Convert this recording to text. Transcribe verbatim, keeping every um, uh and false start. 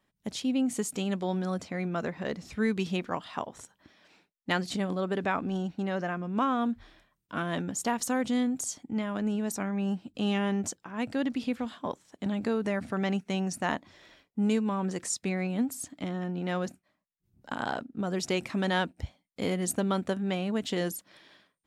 Achieving Sustainable Military Motherhood Through Behavioral Health. Now that you know a little bit about me, you know that I'm a mom. I'm a staff sergeant now in the U S Army, and I go to behavioral health, and I go there for many things that new moms experience. And, you know, with uh, Mother's Day coming up, it is the month of May, which is